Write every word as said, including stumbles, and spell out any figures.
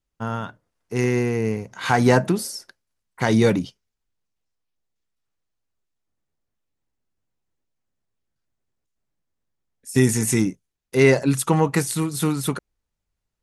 Ah, eh, Hayatus Kaiori. Sí, sí, sí. Eh, es como que su, su, su